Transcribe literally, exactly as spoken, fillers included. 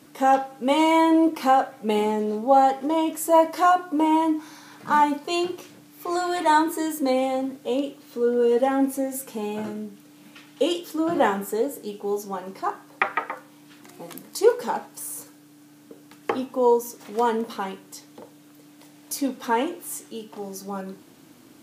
Cup man, cup man, what makes a cup man? I think fluid ounces, man, eight fluid ounces can. Eight fluid ounces equals one cup. And two cups equals one pint. Two pints equals one